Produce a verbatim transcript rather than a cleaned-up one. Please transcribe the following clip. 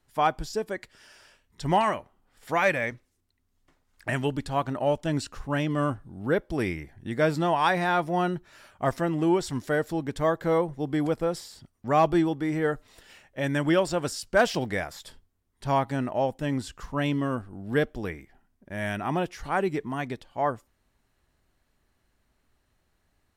five Pacific, tomorrow, Friday. And we'll be talking all things Kramer Ripley. You guys know I have one. Our friend Lewis from Fairfield Guitar Co. will be with us. Robbie will be here. And then we also have a special guest talking all things Kramer Ripley. And I'm going to try to get my guitar